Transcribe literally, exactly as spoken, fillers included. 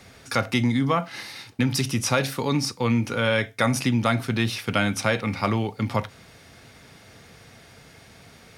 gerade gegenüber, nimmt sich die Zeit für uns und äh, ganz lieben Dank für dich, für deine Zeit und hallo im Podcast.